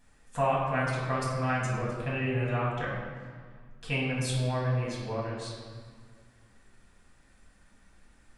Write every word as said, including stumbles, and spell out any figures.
Thought glanced across the minds of both Kennedy and the doctor, came and swarm in these waters.